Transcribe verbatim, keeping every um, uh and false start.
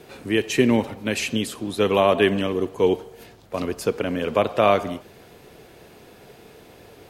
Většinu dnešní schůze vlády měl v rukou pan vicepremiér Barták.